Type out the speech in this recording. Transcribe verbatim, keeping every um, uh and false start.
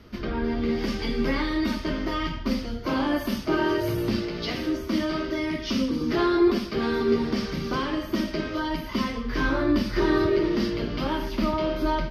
And ran out the back with a fuss, fuss. Jeff was still there, chewing gum, gum. Bought us at the bus, hadn't come, come. The bus rolls up.